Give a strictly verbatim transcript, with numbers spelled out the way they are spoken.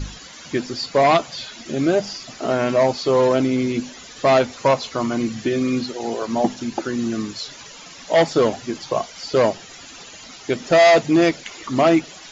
gets a spot in this, and also any five plus from any bins or multi-premiums also get spots. So, we have Todd, Nick, Mike,